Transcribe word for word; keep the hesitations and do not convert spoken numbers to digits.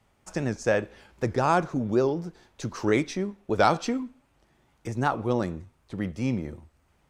Augustine has said, the God who willed to create you without you is not willing to redeem you